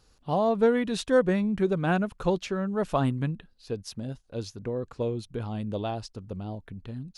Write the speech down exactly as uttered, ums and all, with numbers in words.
"All very disturbing to the man of culture and refinement," said Smith, as the door closed behind the last of the malcontents.